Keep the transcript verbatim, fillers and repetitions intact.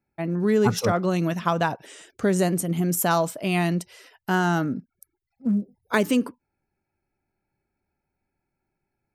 and really Absolutely. struggling with how that presents in himself. And um, I think